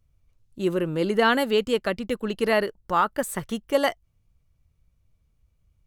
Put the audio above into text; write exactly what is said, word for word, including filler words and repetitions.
இவரு மெலிதான வேட்டிய கட்டிட்டு குளிக்கறாரு, பாக்க சகிக்கல.